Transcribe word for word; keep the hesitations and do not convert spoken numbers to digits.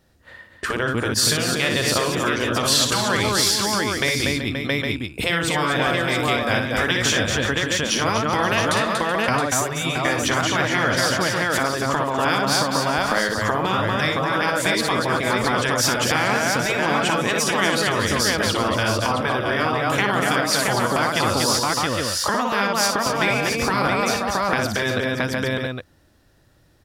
Twitter could soon get its own version of stories. Maybe, maybe, maybe. Here's why I'm making that prediction. Prediction. John Barnett, Alex Lee, and Joshua Harris, founded Chroma Labs, prior to Chroma, they were at Facebook working on projects such as the launch of Instagram stories, as well as augmented reality camera effects for Oculus. Chroma Labs' main product has been has been